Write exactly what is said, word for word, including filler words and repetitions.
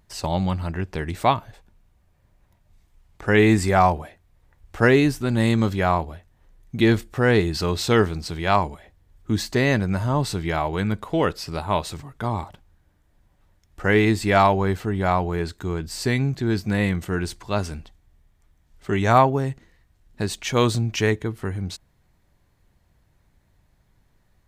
Psalm one thirty-five. Praise Yahweh. Praise the name of Yahweh. Give praise, O servants of Yahweh, who stand in the house of Yahweh, in the courts of the house of our God. Praise Yahweh, for Yahweh is good. Sing to his name, for it is pleasant. For Yahweh has chosen Jacob for himself.